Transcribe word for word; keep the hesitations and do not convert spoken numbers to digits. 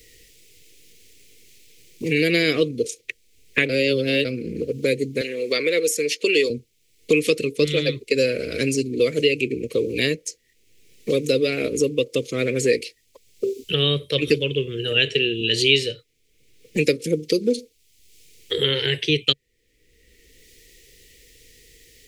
ان انا اطبخ حاجه بحبها جدا وبعملها، بس مش كل يوم، كل فتره لفتره احب امم كده انزل لوحدي اجيب المكونات وابدا بقى اظبط طبخ على مزاجي. اه انت الطبخ برضو من الهوايات اللذيذة. انت بتحب تطبخ؟ آه، اكيد.